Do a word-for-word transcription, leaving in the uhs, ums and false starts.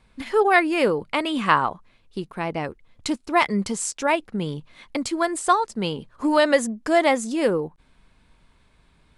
"Who are you, anyhow," he cried out, "to threaten to strike me and to insult me, who am as good as you?"